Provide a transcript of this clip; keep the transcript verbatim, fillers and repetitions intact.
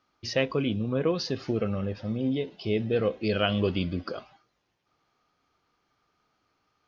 Nei secoli numerose furono le famiglie che ebbero il rango di duca.